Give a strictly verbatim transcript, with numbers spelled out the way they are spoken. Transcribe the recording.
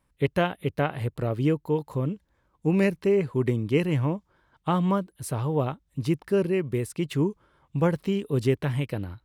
ᱮᱴᱟᱜ ᱮᱴᱟᱜ ᱦᱮᱯᱨᱟᱣᱤᱭᱟᱹ ᱠᱚ ᱠᱷᱚᱱ ᱩᱢᱮᱨ ᱛᱮ ᱦᱩᱰᱤᱧ ᱜᱮ ᱨᱮᱦᱚᱸ ᱟᱦᱚᱢᱚᱫ ᱥᱟᱦᱚ ᱟᱜ ᱡᱤᱛᱠᱟᱹᱨ ᱨᱮ ᱵᱮᱥ ᱠᱤᱪᱷᱩ ᱵᱟᱹᱲᱛᱤ ᱚᱡᱮ ᱛᱟᱦᱮᱸ ᱠᱟᱱᱟ ᱾